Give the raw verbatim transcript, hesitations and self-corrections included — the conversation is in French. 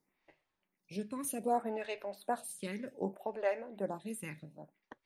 Je pense avoir une réponse partielle au problème de la réserve.